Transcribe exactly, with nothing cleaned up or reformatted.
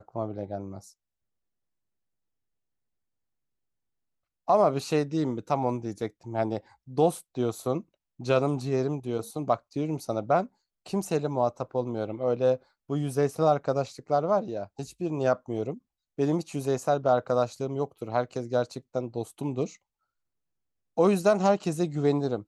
aklıma bile gelmez. Ama bir şey diyeyim mi? Tam onu diyecektim. Yani dost diyorsun, canım ciğerim diyorsun. Bak diyorum sana, ben kimseyle muhatap olmuyorum. Öyle bu yüzeysel arkadaşlıklar var ya, hiçbirini yapmıyorum. Benim hiç yüzeysel bir arkadaşlığım yoktur. Herkes gerçekten dostumdur. O yüzden herkese güvenirim.